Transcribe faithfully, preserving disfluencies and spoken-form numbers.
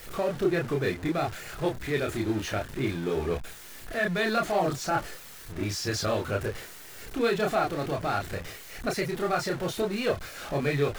Conto di argomenti, ma ho piena fiducia in loro. È bella forza, disse Socrate. Tu hai già fatto la tua parte, ma se ti trovassi al posto mio, o meglio,